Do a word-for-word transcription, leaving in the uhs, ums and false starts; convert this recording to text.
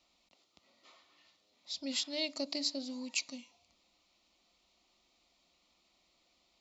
смешные коты с озвучкой